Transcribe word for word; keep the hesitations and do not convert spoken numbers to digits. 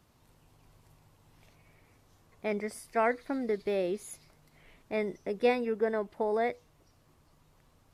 and just start from the base, and again you're gonna pull it